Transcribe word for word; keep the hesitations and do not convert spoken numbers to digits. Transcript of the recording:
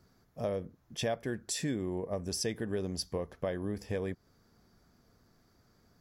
uh, chapter two of the Sacred Rhythms book by Ruth Haley.